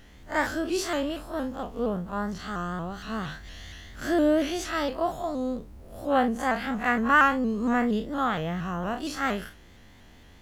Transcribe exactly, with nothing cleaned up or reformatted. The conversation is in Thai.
แต่คือพี่ชัยไม่ควรตกหล่นตอนเช้าอะค่ะคือพี่ชัยก็คงควรจะทำการบ้านมานิดหน่อยอะค่ะว่าพี่ชัย